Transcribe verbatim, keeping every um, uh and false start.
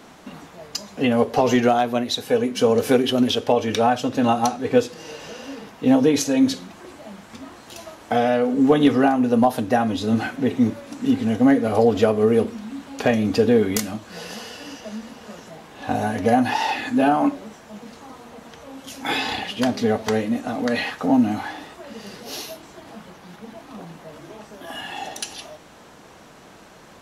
you know, a posi drive when it's a Philips, or a Philips when it's a posi drive, something like that, because you know these things, uh, when you've rounded them off and damaged them, we can you can make the whole job a real pain to do, you know. Uh, again, down, gently operating it that way. Come on now.